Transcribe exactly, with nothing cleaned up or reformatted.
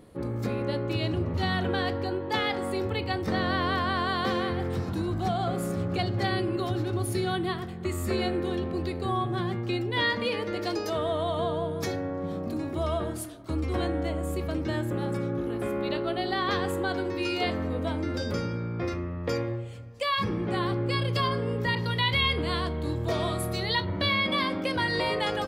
Tu vida tiene un karma, cantar, siempre cantar. Tu voz que al tango lo emociona, diciendo el punto y coma que nadie te cantó. Tu voz con duendes y fantasmas respira con el asma de un viejo abandono. Canta, garganta con arena, tu voz tiene la pena que Malena no